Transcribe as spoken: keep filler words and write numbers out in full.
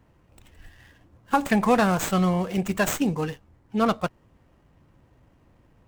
Altre ancora sono entità singole, non appartenenti